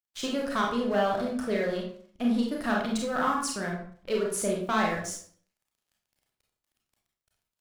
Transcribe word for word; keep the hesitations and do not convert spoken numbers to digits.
She could copy well and clearly, and he could come into her aunt's room. It would save fires.